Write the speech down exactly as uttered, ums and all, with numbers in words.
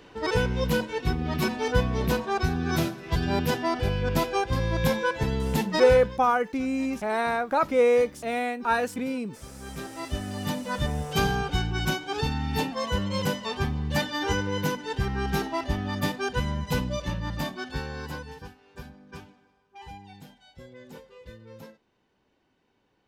Their parties have cupcakes and ice cream.